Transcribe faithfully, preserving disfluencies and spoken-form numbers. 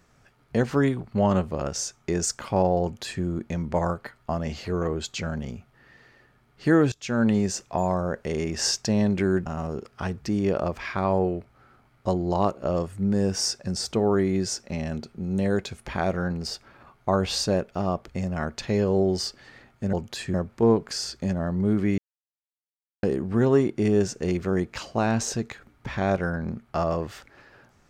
Every one of us is called to embark on a hero's journey. Hero's journeys are a standard uh, idea of how a lot of myths and stories and narrative patterns are set up in our tales, in our books, in our movies. It really is a very classic pattern of